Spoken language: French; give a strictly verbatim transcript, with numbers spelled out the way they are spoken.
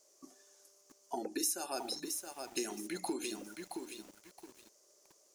En Bessarabie et en Bucovine.